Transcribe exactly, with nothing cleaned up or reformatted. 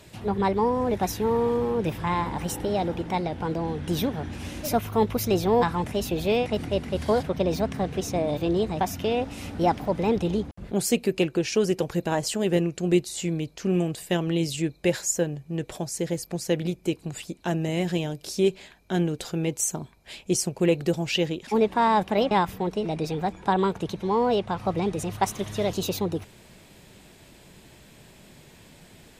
Normalement, le patient devra rester à l'hôpital pendant dix jours. Sauf qu'on pousse les gens à rentrer chez eux très très très tôt pour que les autres puissent venir parce qu'il y a problème de lit. On sait que quelque chose est en préparation et va nous tomber dessus, mais tout le monde ferme les yeux. Personne ne prend ses responsabilités, confie amer et inquiet un autre médecin et son collègue de renchérir. On n'est pas prêt à affronter la deuxième vague par manque d'équipement et par problème des infrastructures qui se sont dégradées.